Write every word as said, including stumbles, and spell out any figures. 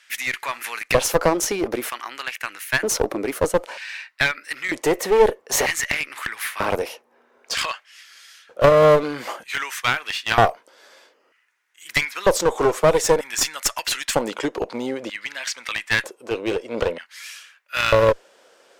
die er kwam voor de kerstvakantie, een brief van Anderlecht aan de fans, open brief was dat. Um, nu, dit weer, zijn ze eigenlijk nog geloofwaardig? Ja. Um, geloofwaardig, ja. Ah. Ik denk wel dat ze nog geloofwaardig zijn in de zin dat ze absoluut van die club opnieuw die winnaarsmentaliteit er willen inbrengen. Uh,